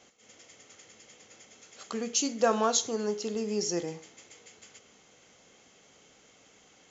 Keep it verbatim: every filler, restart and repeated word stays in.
включить домашний на телевизоре